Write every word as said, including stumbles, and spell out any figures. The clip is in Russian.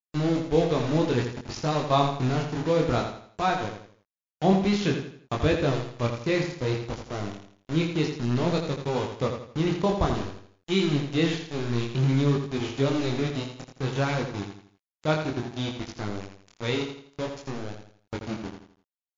Ну, Бога мудрость писал вам наш другой брат Павел. Он пишет об этом во всех своих посланиях. У них есть много такого, что нелегко понять. И невежественные, и неутвержденные люди искажают их, как и другие писания, своей собственной погибели.